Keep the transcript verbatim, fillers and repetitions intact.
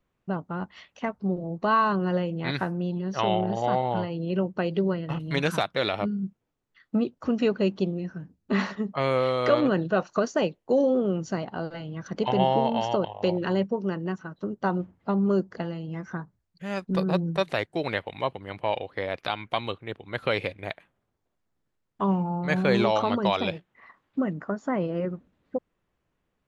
แบบว่าแคบหมูบ้างอะไรอย่างอืเงี้ยมค่ะมีเนื้ออ๋อทรงเนื้อสัตว์อะไรอย่างงี้ลงไปด้วยอะไรอย่างเงี้ยค่ะมีเนื้อสัตว์ด้วยเหรอครับอืมมิคุณฟิลเคยกินไหมคะ เ ก็ออเหมือนแบบเขาใส่กุ้งใส่อะไรอย่างเงี้ยค่ะที่อ๋อเป็นกุ้งอ๋ออ๋อ สดเป็นอะไรพวกนั้นนะคะต้มตำปลาหมึกอะไรอย่างเงี้ยค่ะถ้าอืมถ้าถ้าใส่กุ้งเนี่ยผมว่าผมยังพอโอเคจำปลาหมึกนี่ผมไม่เคยเห็นฮะอ๋อไม่เคยลองเขาเหมือนใส่มาก่อนเลยเหมือนเขาใส่